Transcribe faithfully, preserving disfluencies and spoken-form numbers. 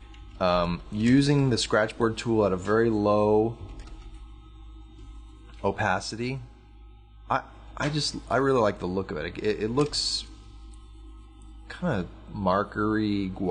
Um, using the scratchboard tool at a very low opacity, I I just I really like the look of it. It, it looks kind of markery,